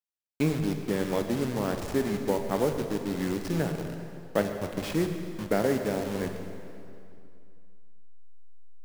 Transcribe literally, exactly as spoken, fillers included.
این بود که ماده مؤثری با خواص ضد ویروسی نداره ولی خاک شیر برای درمان